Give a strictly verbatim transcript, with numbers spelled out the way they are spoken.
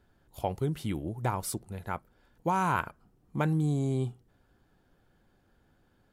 ของพื้นผิวดาวศุกร์นะครับว่ามันมี